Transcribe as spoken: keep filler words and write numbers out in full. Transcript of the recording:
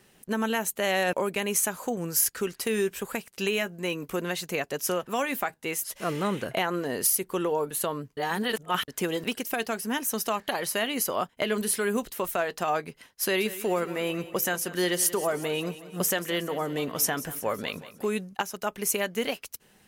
När man läste organisationskultur, projektledning på universitetet så var det ju faktiskt Spännande. en psykolog som teorin. Vilket företag som helst som startar så är det ju så. Eller om du slår ihop två företag så är det ju forming och sen så blir det storming och sen blir det norming och sen performing. Det går ju alltså att applicera direkt.